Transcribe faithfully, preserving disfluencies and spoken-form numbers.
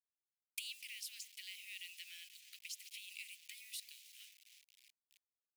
Teamgrön suosittelee hyödyntämään ukko piste fiin yrittäjyyskoulua.